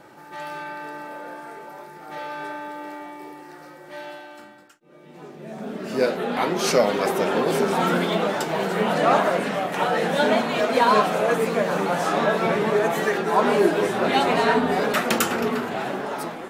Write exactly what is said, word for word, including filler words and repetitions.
Hier anschauen, was da los ist. Ja. Ja.